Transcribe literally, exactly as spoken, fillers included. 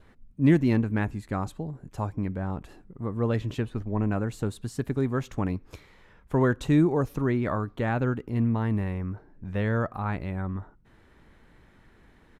near the end of Matthew's gospel, talking about relationships with one another. So specifically verse twenty, "For where two or three are gathered in my name, there I am